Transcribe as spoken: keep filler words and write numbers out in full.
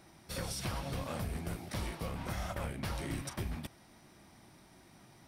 Es gab nur einen Kleber, einer geht in